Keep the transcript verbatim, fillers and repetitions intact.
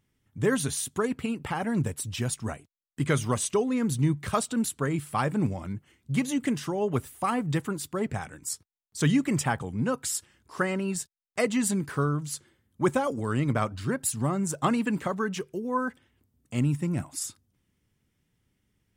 There's a spray paint pattern that's just right. Because Rust-Oleum's new Custom Spray five in one gives you control with five different spray patterns. So you can tackle nooks, crannies, edges, and curves without worrying about drips, runs, uneven coverage, or anything else.